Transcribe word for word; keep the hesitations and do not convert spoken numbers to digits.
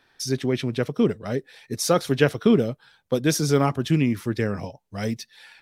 situation with Jeff Okudah, right? It sucks for Jeff Okudah, but this is an opportunity for Darren Hall, right?